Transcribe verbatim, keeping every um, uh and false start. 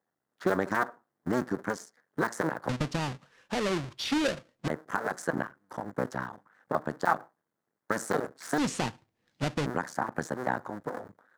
เชื่อไหมครับนี่คือลักษณะของพระเจ้าให้เราเชื่อในพระลักษณะของพระเจ้าว่าพระเจ้าประเสริฐซื่อสัตย์และเป็นรักษาพระสัญญาของพระองค์